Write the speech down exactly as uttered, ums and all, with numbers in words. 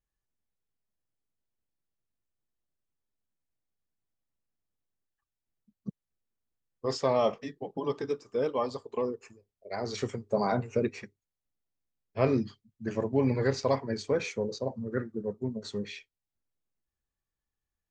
بص، انا في مقوله كده بتتقال وعايز اخد رايك فيها. انا عايز اشوف انت معايا فارق فين. هل ليفربول من غير صلاح ما يسواش، ولا صلاح من غير ليفربول ما يسواش؟